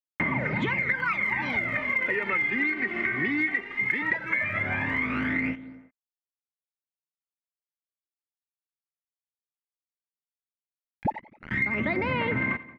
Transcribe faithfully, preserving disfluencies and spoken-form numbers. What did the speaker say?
I am a lean, mean, vindaloo. Fine by me.